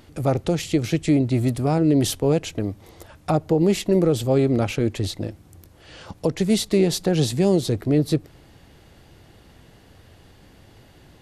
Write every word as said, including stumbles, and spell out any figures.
wartości w życiu indywidualnym i społecznym, a pomyślnym rozwojem naszej ojczyzny. Oczywisty jest też związek między